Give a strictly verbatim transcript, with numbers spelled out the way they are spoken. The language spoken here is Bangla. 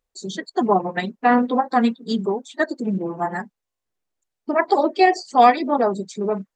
সেটা তো বলো নাই, কারণ তোমার তো অনেক ইগো, সেটা তো তুমি বলবা না। তোমার তো ওকে আর সরি বলা উচিত ছিল, বা